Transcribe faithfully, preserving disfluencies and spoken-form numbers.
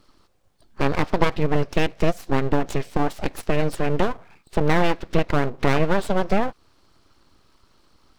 And after that you will get this Windows GeForce Experience window. So now you have to click on drivers over there.